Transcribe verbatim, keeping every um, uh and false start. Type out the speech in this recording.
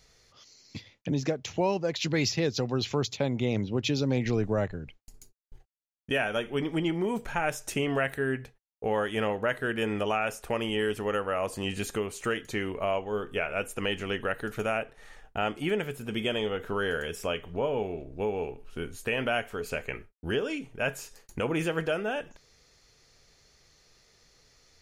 And he's got twelve extra base hits over his first ten games, which is a major league record. Yeah, like when when you move past team record or, you know, record in the last twenty years or whatever else, and you just go straight to, uh, we're yeah, that's the major league record for that. Um, even if it's at the beginning of a career, it's like, whoa, whoa, whoa, stand back for a second. Really? That's nobody's ever done that?